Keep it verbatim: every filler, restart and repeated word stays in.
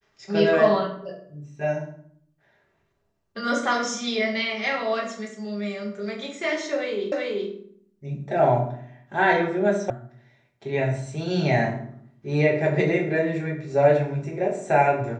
Me Quando eu era conta. criança. Nostalgia, né? É ótimo esse momento. Mas o que que você achou aí? Então, ah, eu vi uma criancinha e acabei lembrando de um episódio muito engraçado.